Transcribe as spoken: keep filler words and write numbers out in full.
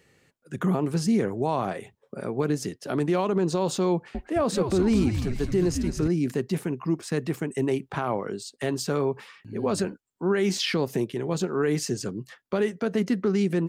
The Grand Vizier, why? Uh, what is it? I mean, the Ottomans also, they also, they also believed, believed, the dynasty the believed that different groups had different innate powers. And so mm. it wasn't racial thinking, it wasn't racism, but it, but they did believe in